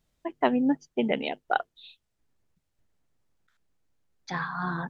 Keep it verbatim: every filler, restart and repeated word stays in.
確かみんな知ってんだね、やっぱ。じゃあ、